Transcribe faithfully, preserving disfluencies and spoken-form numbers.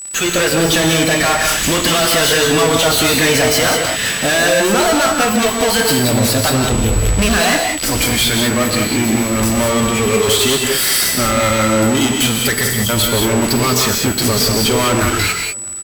Czyli trochę zmęczenie i taka motywacja, że mało czasu i organizacja, no ale na pewno pozytywna emocja, tak bym to mówił. Michale? Oczywiście najbardziej mają dużo radości i tak jak powiedziałem, motywacja, motywacja do działania.